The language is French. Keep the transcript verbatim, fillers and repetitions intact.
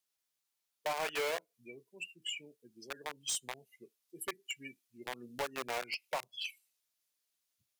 Par ailleurs, des reconstructions et des agrandissements furent effectués durant le Moyen Âge tardif.